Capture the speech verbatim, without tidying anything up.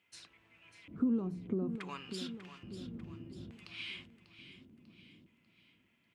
who lost loved ones.